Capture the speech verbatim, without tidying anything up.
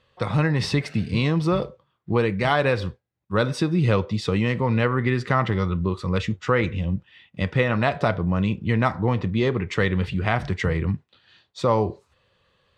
the one hundred sixty M's up with a guy that's relatively healthy, so you ain't gonna never get his contract on the books unless you trade him, and paying him that type of money, you're not going to be able to trade him if you have to trade him. So